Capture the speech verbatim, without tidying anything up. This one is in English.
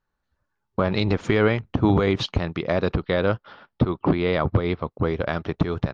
When interfering, two waves can be added together to create a wave of greater amplitude than